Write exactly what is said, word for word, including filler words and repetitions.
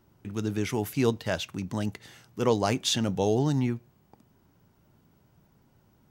With a visual field test, we blink little lights in a bowl and you